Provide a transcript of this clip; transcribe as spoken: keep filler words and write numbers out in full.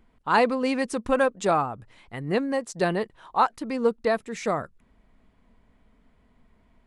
I believe it's a put-up job, and them that's done it ought to be looked after sharp.